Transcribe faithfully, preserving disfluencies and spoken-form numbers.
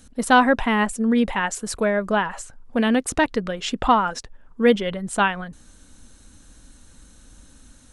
They saw her pass and repass the square of glass, when unexpectedly she paused, rigid and silent.